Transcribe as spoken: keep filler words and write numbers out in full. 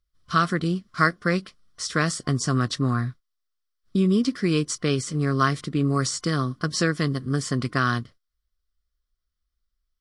poverty, heartbreak, stress, and so much more. You need to create space in your life to be more still, observant, and listen to God.